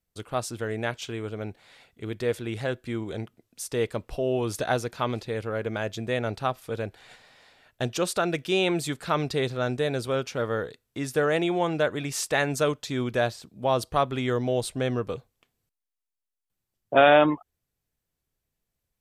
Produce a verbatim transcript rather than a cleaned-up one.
across very naturally with him, and it would definitely help you and stay composed as a commentator, I'd imagine, then on top of it. And and just on the games you've commentated on then as well, Trevor, is there anyone that really stands out to you that was probably your most memorable? Um,